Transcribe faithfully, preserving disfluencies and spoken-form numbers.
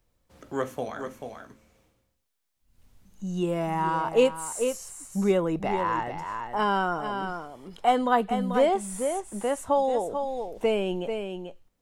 Reform. Reform. Yeah, yeah it's it's really bad. Really bad. Um, um, and like, and this, like this this whole, this whole thing, thing